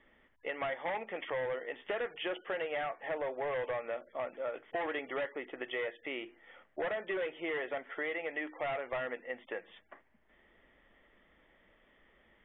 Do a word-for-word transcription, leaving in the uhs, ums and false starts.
in my home controller, instead of just printing out hello world on the on uh, forwarding directly to the J S P, what I'm doing here is I'm creating a new cloud environment instance.